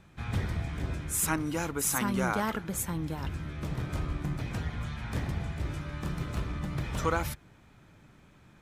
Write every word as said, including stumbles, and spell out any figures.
سنگر به سنگر سنگر به سنگر تو رفت